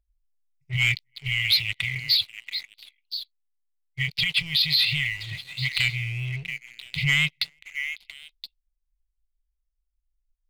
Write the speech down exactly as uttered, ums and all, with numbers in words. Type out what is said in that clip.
with our seconds. With three choices here, you can create